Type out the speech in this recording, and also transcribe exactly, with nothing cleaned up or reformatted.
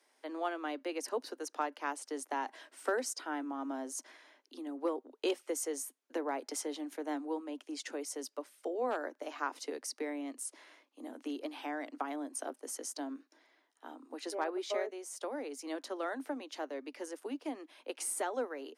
And one of my biggest hopes with this podcast is that first-time mamas, you know, will, if this is the right decision for them, will make these choices before they have to experience, you know, the inherent violence of the system, um, which is yeah, why we share these stories, you know, to learn from each other. Because if we can accelerate